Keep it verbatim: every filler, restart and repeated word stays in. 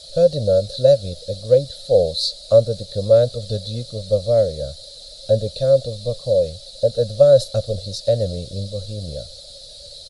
Ferdinand levied a great force under the command of the Duke of Bavaria and the Count of Bucquoy, and advanced upon his enemy in Bohemia.